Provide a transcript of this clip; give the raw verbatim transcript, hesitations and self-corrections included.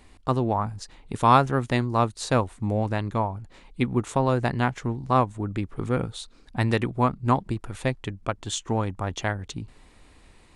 Otherwise, if either of them loved self more than God, it would follow that natural love would be perverse, and that it would not be perfected but destroyed by charity.